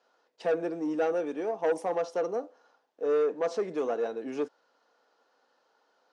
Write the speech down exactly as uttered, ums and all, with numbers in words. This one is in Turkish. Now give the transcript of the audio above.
kendilerini ilana veriyor. Halı saha maçlarına e, maça gidiyorlar yani ücret